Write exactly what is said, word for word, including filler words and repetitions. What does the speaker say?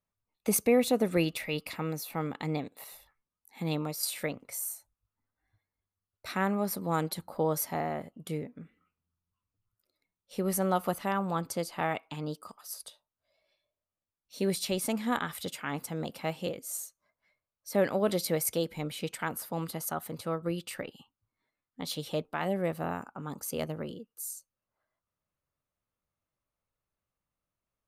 The spirit of the reed tree comes from a nymph. Her name was Syrinx. Pan was the one to cause her doom. He was in love with her and wanted her at any cost. He was chasing her after trying to make her his. So in order to escape him, she transformed herself into a reed tree, and she hid by the river amongst the other reeds.